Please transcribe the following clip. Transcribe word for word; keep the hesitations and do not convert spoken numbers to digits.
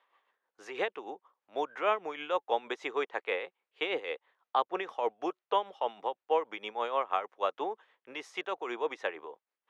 যিহেতু মুদ্ৰাৰ মূল্য কম বেছি হৈ থাকে, সেয়েহে আপুনি সৰ্বোত্তম সম্ভৱপৰ বিনিময়ৰ হাৰ পোৱাটো নিশ্চিত কৰিব বিচাৰিব।